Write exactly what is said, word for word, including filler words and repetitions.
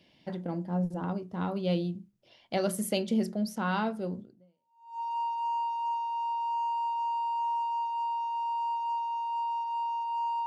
para um casal e tal, e aí ela se sente responsável.